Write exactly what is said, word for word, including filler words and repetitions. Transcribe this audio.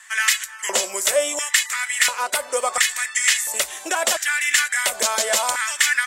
Muzeyi wakukabira akaddo bakakubajjuise ng'atakyalina gagaya obana